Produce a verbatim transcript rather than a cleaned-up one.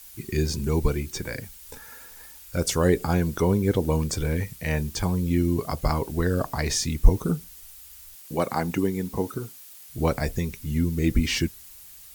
is nobody today. That's right, I am going it alone today and telling you about where I see poker, what I'm doing in poker, what I think you maybe should